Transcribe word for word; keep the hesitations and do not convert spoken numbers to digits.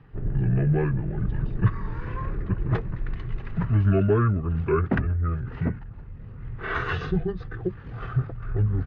Nobody knows why he's like that. There's nobody, we're gonna die in here in the heat. So let's go.